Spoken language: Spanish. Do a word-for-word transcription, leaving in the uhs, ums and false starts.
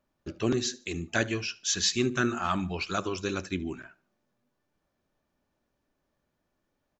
Subaltones en tallos se sientan a ambos lados de la tribuna.